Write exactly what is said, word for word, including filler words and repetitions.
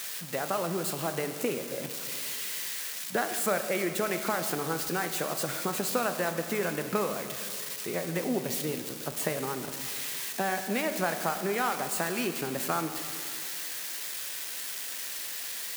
det är att alla hushåll hade en T V. Därför är ju Johnny Carson och hans Tonight Show, alltså man förstår att det är betydande börd. Det är, det är obestridligt att säga något annat. Eh, nätverk har nu jagat så här liknande fram